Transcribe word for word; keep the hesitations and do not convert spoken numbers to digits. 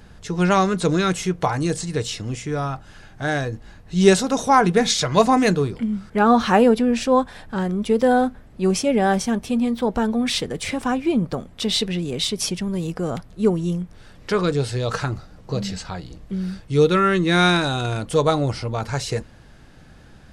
就会让我们怎么样去把捏自己的情绪啊，哎，耶稣的话里边什么方面都有。嗯，然后还有就是说啊、呃，你觉得有些人啊，像天天坐办公室的，缺乏运动，这是不是也是其中的一个诱因？这个就是要看个体差异。嗯，有的人家、呃、坐办公室吧，他写